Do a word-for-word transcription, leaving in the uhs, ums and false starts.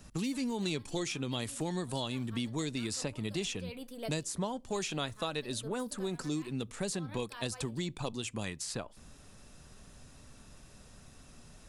leaving only a portion of my former volume to be worthy a second edition. That small portion I thought it as well to include in the present book as to republish by itself.